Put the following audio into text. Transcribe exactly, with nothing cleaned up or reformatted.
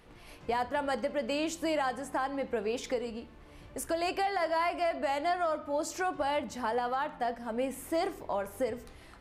यात्रा मध्य प्रदेश से राजस्थान में प्रवेश करेगी। इसको लेकर लगाए गए बैनर और पोस्टरों पर झालावाड़ तक हमें सिर्फ और सिर्फ